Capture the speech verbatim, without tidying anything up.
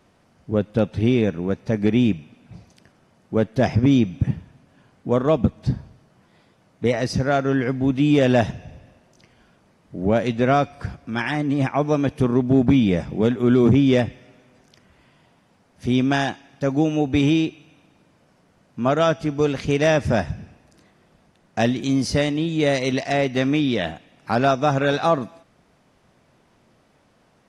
والتطهير والتقريب والتحبيب والربط بأسرار العبودية له، وإدراك معاني عظمة الربوبية والألوهية فيما تقوم به مراتب الخلافة الإنسانية الآدمية على ظهر الأرض.